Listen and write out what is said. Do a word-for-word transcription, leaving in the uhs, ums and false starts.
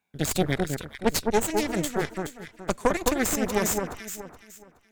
distributed, which isn't even true. According to a C B S